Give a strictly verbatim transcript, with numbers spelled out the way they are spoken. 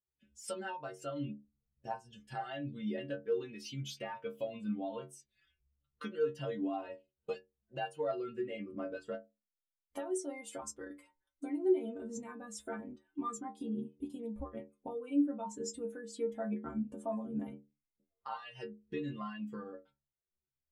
Somehow, by some passage of time, we end up building this huge stack of phones and wallets. Couldn't really tell you why, but that's where I learned the name of my best friend. That was Sawyer Strasberg. Learning the name of his now best friend, Maz Markini, became important while waiting for buses to a first-year Target run the following night. I had been in line for